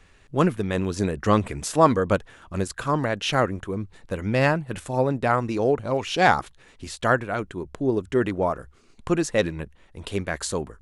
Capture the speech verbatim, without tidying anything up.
One of the men was in a drunken slumber, but on his comrade shouting to him that a man had fallen down the old hell shaft, he started out to a pool of dirty water, put his head in it, and came back sober.